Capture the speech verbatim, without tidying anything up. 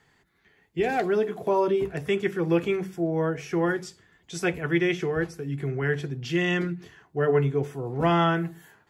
Yeah, really good quality. I think if you're looking for shorts, just like everyday shorts that you can wear to the gym, wear when you go for a run,